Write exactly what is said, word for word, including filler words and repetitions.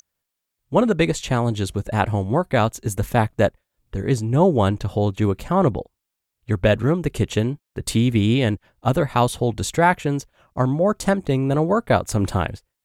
One of the biggest challenges with at-home workouts is the fact that there is no one to hold you accountable. Your bedroom, the kitchen, the T V, and other household distractions are more tempting than a workout sometimes,